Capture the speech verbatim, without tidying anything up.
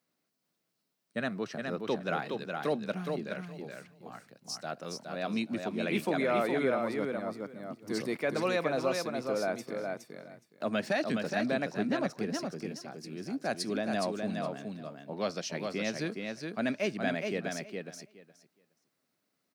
Ja nem, bocsánat, nem, bocsánat, top driver, top driver, top driver, top driver markets. Tehát az, tehát az, mi, mi fogja, mi fogja jövőre mozgatni a tőzsdéket, de valójában ez az, mitől lehet félni. Amely feltűnt az embernek, hogy nem azt kérdezik az az infláció lenne a fundament, a gazdasági tényező, hanem egyben megkérdezik.